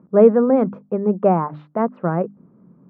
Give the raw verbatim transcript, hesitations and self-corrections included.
Lay the lint in the gash. That's right.